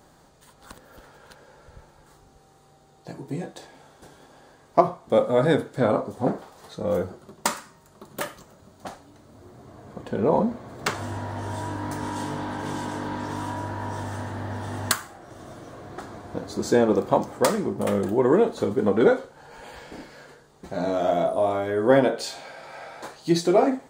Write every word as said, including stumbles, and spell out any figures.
that will be it. Oh, but I have powered up the pump, so I'll turn it on. That's the sound of the pump running with no water in it, so I better not do that. Uh, I ran it yesterday